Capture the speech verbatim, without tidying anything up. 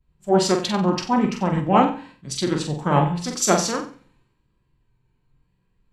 For September twenty twenty-one, Ms Tibbetts will crown her successor.